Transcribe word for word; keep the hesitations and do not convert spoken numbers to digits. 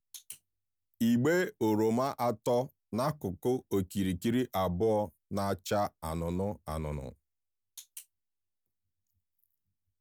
Igbe oroma atọ n'akụkụ okirikiri abụọ na-acha anụnụ anụnụ.